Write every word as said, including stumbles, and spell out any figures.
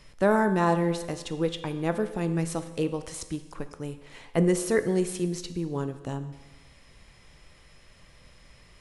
There are matters as to which I never find myself able to speak quickly, and this certainly seems to be one of them.